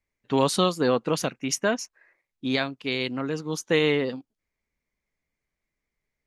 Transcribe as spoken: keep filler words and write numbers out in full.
virtuosos de otros artistas y aunque no les guste